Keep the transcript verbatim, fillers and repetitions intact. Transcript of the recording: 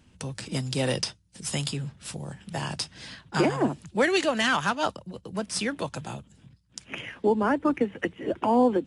book and get it. Thank you for that. Yeah. Um, where do we go now? How about, what's your book about? Well, my book is it's all the